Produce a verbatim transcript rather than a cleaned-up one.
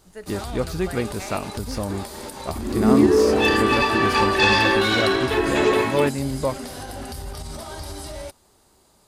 Jag också tyckte det var intressant eftersom ja, finans och vad är din bak